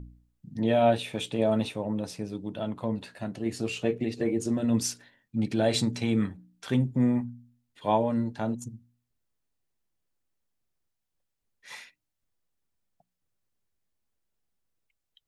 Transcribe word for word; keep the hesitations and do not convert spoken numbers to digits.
Ja, ich verstehe auch nicht, warum das hier so gut ankommt. Country ist so schrecklich, da geht es immer nur ums, um die gleichen Themen. Trinken, Frauen, tanzen.